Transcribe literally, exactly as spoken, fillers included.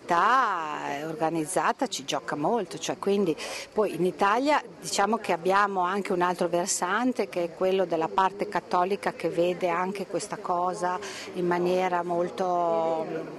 organizzata ci gioca molto, cioè quindi poi in Italia diciamo che abbiamo anche un altro versante che è quello della parte cattolica che vede anche questa cosa in maniera molto